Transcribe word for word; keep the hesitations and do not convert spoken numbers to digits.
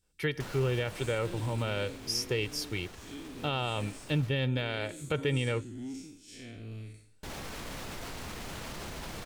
drink the Kool-Aid after the Oklahoma State sweep. Um, and then, uh, but then, you know,